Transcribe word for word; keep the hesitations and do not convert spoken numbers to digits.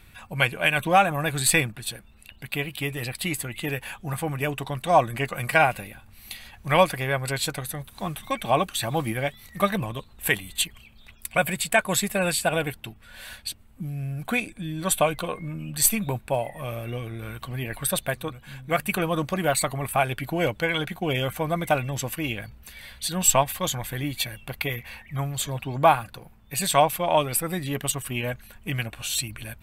o meglio, è naturale ma non è così semplice, perché richiede esercizio, richiede una forma di autocontrollo, in greco enkratria. Una volta che abbiamo esercitato questo controllo possiamo vivere in qualche modo felici. La felicità consiste nell'esercitare la virtù. Qui lo stoico distingue un po' eh, lo, come dire, questo aspetto, lo articola in modo un po' diverso da come lo fa l'Epicureo. Per l'Epicureo è fondamentale non soffrire. Se non soffro sono felice perché non sono turbato, e se soffro ho delle strategie per soffrire il meno possibile.